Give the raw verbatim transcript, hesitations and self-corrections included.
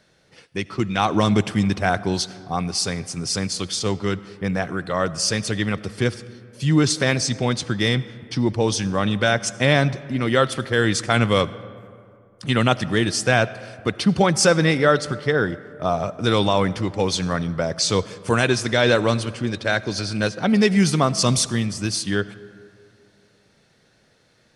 They could not run between the tackles on the Saints, and the Saints look so good in that regard. The Saints are giving up the fifth fewest fantasy points per game to opposing running backs, and, you know, yards per carry is kind of a, you know, not the greatest stat, but two point seven eight yards per carry uh, they're allowing to opposing running backs. So Fournette is the guy that runs between the tackles. Isn't that, I mean, they've used him on some screens this year.